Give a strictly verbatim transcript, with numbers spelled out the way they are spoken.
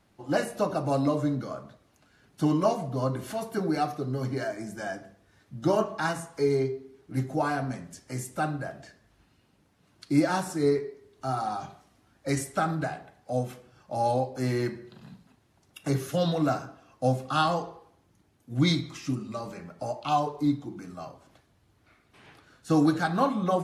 Let's talk about loving God. To love God, the first thing we have to know here is that God has a requirement, a standard. He has a uh, a standard of or a a formula of how we should love him or how he could be loved. So we cannot love